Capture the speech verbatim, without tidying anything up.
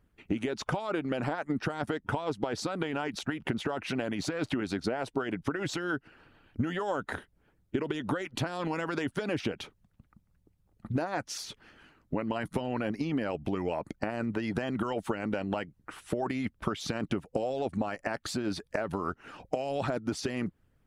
He gets caught in Manhattan traffic caused by Sunday night street construction, and he says to his exasperated producer, New York, it'll be a great town whenever they finish it. That's when my phone and email blew up, and the then-girlfriend and like forty percent of all of my exes ever all had the same